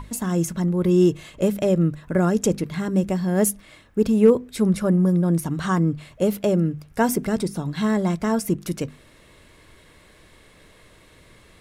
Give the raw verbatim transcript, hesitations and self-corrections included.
ไซสุพรรณบุรี เอฟ เอ็ม หนึ่งร้อยเจ็ดจุดห้า เมกะเฮิรตซ์วิทยุชุมชนเมืองนนท์สัมพันธ์ เอฟ เอ็ม เก้าสิบเก้าจุดสองห้า และ เก้าสิบจุดเจ็ด